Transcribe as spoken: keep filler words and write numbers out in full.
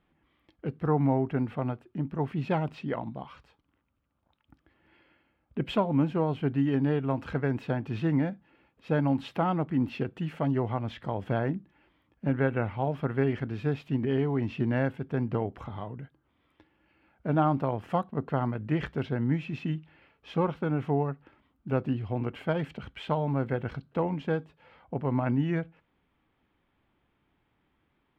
het promoten van het improvisatieambacht. De psalmen, zoals we die in Nederland gewend zijn te zingen, zijn ontstaan op initiatief van Johannes Calvijn en werden halverwege de zestiende eeuw in Genève ten doop gehouden. Een aantal vakbekwame dichters en muzici zorgden ervoor dat die honderdvijftig psalmen werden getoonzet op een manier